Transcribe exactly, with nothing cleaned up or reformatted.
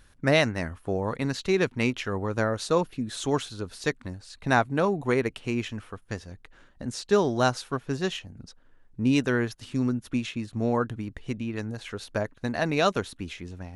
Man, therefore, in a state of nature where there are so few sources of sickness, can have no great occasion for physic, and still less for physicians. Neither is the human species more to be pitied in this respect than any other species of animal.